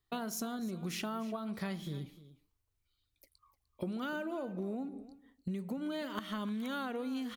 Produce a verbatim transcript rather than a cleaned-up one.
Gurasa nigushangwa nkahi. Omwaro ogu ni gumwe aha myaro